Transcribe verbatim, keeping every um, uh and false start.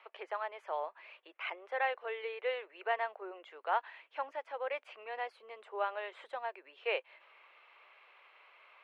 개정안에서 이 단절할 권리를 위반한 고용주가 형사처벌에 직면할 수 있는 조항을 수정하기 위해